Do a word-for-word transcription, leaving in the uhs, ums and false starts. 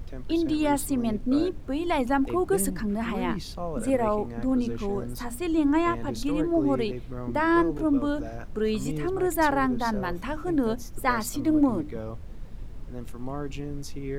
India सिमेन्टनि बै लाइजामखौ गोसोखांनो हाया, जेराव धनीखौ सासे लेङाइ आफादगिरि महरै दानफ्रोमबो ब्रैजिथाम रोजा रां दान बान्था होनो जासिदोंमोन।